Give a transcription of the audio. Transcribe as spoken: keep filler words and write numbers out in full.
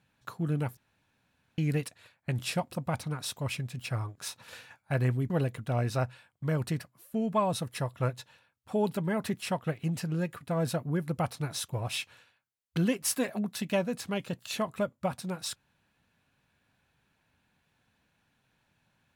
cool enough to peel it and chop the butternut squash into chunks. And then we pour a liquidizer, melted four bars of chocolate, poured the melted chocolate into the liquidizer with the butternut squash, blitzed it all together to make a chocolate butternut squash.